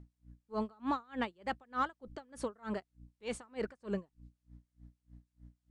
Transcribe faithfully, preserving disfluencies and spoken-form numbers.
உங்க அம்மா நான் எதை பண்ணாலும் குத்தம்னு சொல்றாங்க. பேசாம இருக்க சொல்லுங்க.